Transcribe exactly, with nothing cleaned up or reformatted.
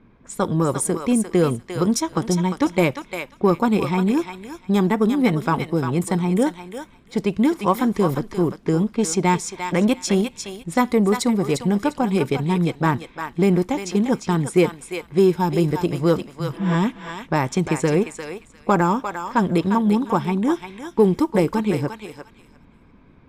rộng mở và sự tin tưởng vững chắc vào tương lai tốt đẹp của quan hệ hai nước nhằm đáp ứng nguyện vọng của nhân dân hai nước. Chủ tịch nước Võ Văn Thưởng và Thủ tướng Kishida đã nhất trí ra tuyên bố chung về việc nâng cấp quan hệ Việt Nam-Nhật Bản lên đối tác chiến lược toàn diện vì hòa bình và thịnh vượng hóa và trên thế giới. Qua đó, khẳng định mong muốn của hai nước cùng thúc đẩy quan hệ hợp